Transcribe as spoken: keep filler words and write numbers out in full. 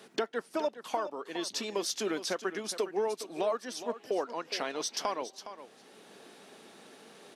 Doctor Philip Carver and his team of students have produced the world's largest report on China's tunnels.